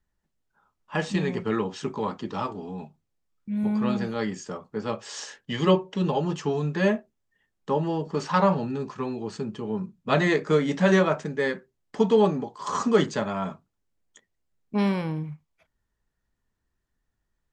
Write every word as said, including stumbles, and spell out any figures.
할 수 있는 게 음, 별로 없을 것 같기도 하고, 뭐 그런 음, 생각이 있어. 그래서 유럽도 너무 좋은데, 너무 그 사람 없는 그런 곳은 조금, 만약에 그 이탈리아 같은데 포도원 뭐 큰 거 있잖아. 음.